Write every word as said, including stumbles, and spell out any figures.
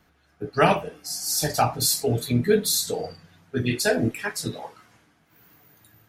The brothers set up a sporting goods store with its own catalogue.